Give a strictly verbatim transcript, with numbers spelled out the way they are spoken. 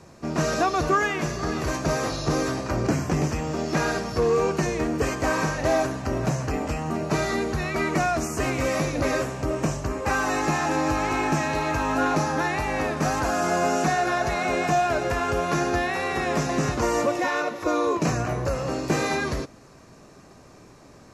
Number three.